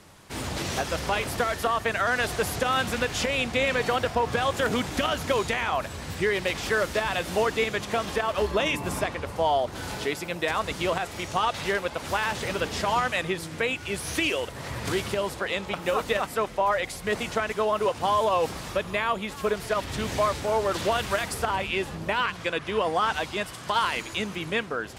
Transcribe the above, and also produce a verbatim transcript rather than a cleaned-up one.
As the fight starts off in earnest, the stuns and the chain damage onto Pobelter, who does go down. Furion makes sure of that as more damage comes out. Olay's the second to fall. Chasing him down, the heal has to be popped. Furion with the flash into the charm, and his fate is sealed. Three kills for Envy, no death so far. Xmithie trying to go onto Apollo, but now he's put himself too far forward. One Rek'Sai is not gonna do a lot against five Envy members.